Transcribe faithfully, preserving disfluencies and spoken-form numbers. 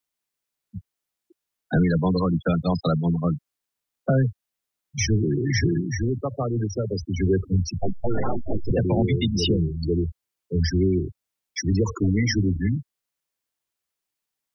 Ah oui, la banderole, il fait référence à la banderole. Ah oui. Je ne vais pas parler de ça parce que je vais être un petit peu trop. Il n'a pas envie d'émission. Donc je vais, je vais dire que oui, je l'ai vu.